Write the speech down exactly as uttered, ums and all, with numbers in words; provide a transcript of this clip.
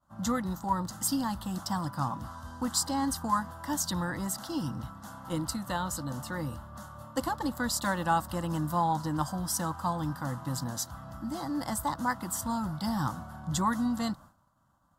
Jordan formed C I K Telecom, which stands for Customer is King, in two thousand three. The company first started off getting involved in the wholesale calling card business. Then, as that market slowed down, Jordan ventured